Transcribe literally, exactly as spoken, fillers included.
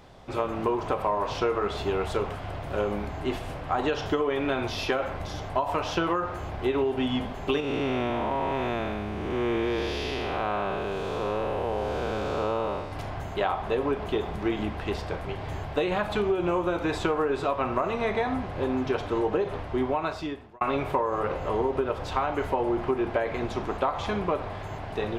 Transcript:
On most of our servers here, so um, if I just go in and shut off a server, it will be bling. Yeah, they would get really pissed at me. They have to know that this server is up and running again in just a little bit. We want to see it running for a little bit of time before we put it back into production, but then